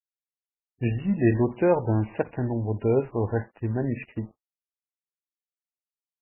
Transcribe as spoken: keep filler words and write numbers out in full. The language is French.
Gilles est l'auteur d'un certain nombre d'œuvres restées manuscrites.